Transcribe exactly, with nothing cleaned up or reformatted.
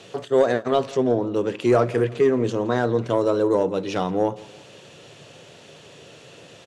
altro, è un altro mondo, perché io, anche perché io non mi sono mai allontanato dall'Europa, diciamo.